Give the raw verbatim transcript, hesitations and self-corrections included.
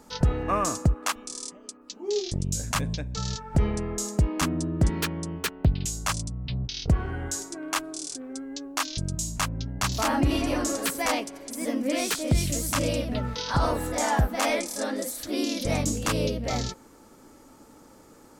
Uh. Familie und Respekt sind wichtig fürs Leben auf der Welt, soll es Frieden geben.